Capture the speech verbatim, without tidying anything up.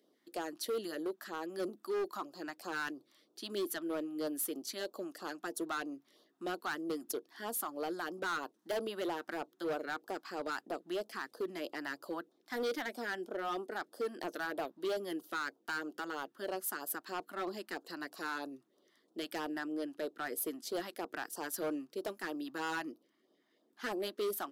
การช่วยเหลือลูกค้าเงินกู้ของธนาคารที่มีจำนวนเงินสินเชื่อคงค้างปัจจุบันมากกว่า หนึ่งจุดห้าสอง ล้านล้านบาทได้มีเวลาปรับตัวรับกับภาวะดอกเบี้ยขาขึ้นในอนาคตทั้งนี้ธนาคารพร้อมปรับขึ้นอัตราดอกเบี้ยเงินฝากตามตลาดเพื่อรักษาสภาพคล่องให้กับธนาคารในการนำเงินไปปล่อยสินเชื่อให้กับประชาชนที่ต้องการมีบ้านหากในปีสอง